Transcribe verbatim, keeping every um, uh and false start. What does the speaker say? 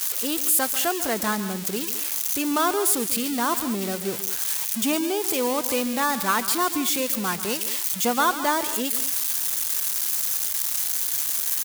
એક સક્ષમ પ્રધાનમંત્રી તિમ્મારુસુથી લાભ મેળવ્યો, જેમને તેઓ તેમના રાજ્યાભિષેક માટે જવાબદાર એક